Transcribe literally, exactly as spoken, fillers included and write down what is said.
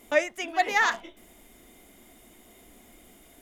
เฮ้ยจริงปะเนี่ย